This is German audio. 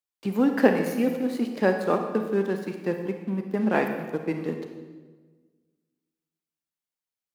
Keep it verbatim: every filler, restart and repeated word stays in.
Die Vulkanisierflüssigkeit sorgt dafür, dass sich der Flicken mit dem Reifen verbindet.